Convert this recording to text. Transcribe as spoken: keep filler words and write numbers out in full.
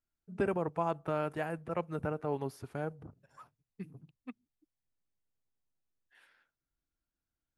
ضرب أربعة ده يعني ضربنا تلاتة ونص، فاهم؟